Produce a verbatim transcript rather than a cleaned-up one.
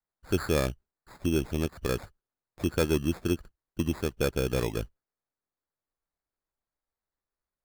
ККА, Северский экспресс, Чикаго Дистрикт, пятьдесят пятая дорога.